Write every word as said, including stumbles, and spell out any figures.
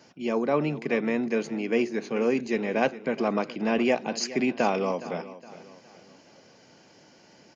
Hi haurà un increment dels nivells de soroll generat per la maquinària adscrita a l'obra.